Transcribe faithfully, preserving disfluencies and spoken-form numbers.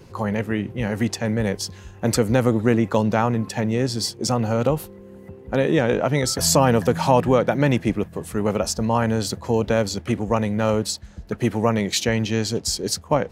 Coin every, you know, every ten minutes, and to have never really gone down in ten years is, is unheard of. And it, you know, I think it's a sign of the hard work that many people have put through, whether that's the miners, the core devs, the people running nodes, the people running exchanges. It's, it's quite